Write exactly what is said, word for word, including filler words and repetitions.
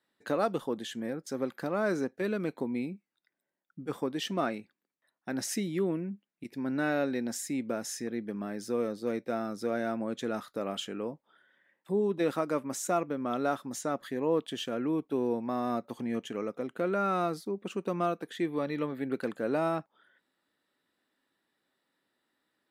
קרה בחודש מרץ, אבל קרה איזה פלא מקומי בחודש מאי. הנשיא יון התמנה לנשיא בעשירי במאי, זו, זו, הייתה, זו היה המועד של ההכתרה שלו. הוא דרך אגב מסר במהלך מסע הבחירות ששאלו אותו מה התוכניות שלו לכלכלה, אז הוא פשוט אמר, תקשיבו, אני לא מבין בכלכלה.